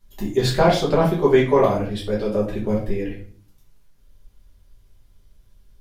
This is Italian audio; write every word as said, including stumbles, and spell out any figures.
e scarso traffico veicolare rispetto ad altri quartieri.